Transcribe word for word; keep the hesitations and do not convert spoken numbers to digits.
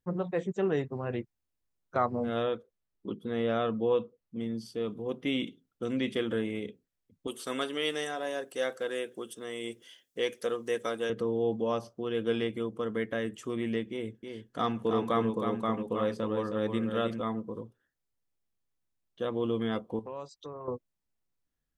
मतलब कैसी चल रही है तुम्हारी काम वाम? यार कुछ नहीं यार, बहुत मीन्स बहुत ही गंदी चल रही है। कुछ समझ में ही नहीं आ रहा यार, क्या करे कुछ नहीं। एक तरफ देखा जाए तो वो बॉस पूरे गले के ऊपर बैठा है छुरी लेके, काम करो काम काम करो करो काम काम करो करो काम ऐसा करो बोल ऐसा रहा है, बोल दिन रहा है रात दिन। काम करो। क्या बोलों मैं आपको। बॉस तो